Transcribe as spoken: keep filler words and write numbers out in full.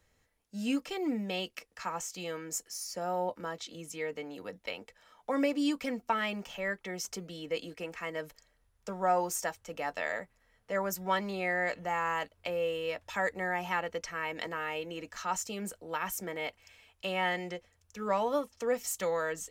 You can make costumes so much easier than you would think. Or maybe you can find characters to be that you can kind of throw stuff together. There was one year that a partner I had at the time and I needed costumes last minute, and through all the thrift stores